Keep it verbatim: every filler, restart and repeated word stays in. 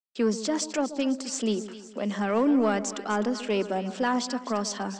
He was just dropping to sleep when her own words to Aldous Raeburn flashed across her.